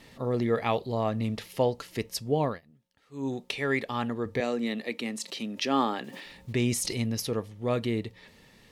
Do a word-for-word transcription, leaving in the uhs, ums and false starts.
earlier outlaw named Fulk Fitzwarren, who carried on a rebellion against King John based in the sort of rugged